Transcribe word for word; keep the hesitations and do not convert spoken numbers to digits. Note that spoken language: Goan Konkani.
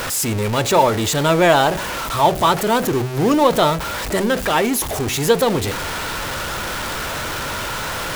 सिनेमाच्या ऑडिशना वेळार हांव पात्रांत रंगून वतां तेन्ना काळीज खोशी जाता म्हजें.